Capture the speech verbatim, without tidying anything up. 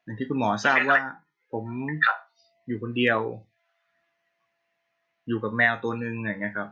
อย่างที่คุณหมอทราบว่าผมอยู่คนเดียวอยู่กับแมวตัวนึงอย่างเงี้ยครับ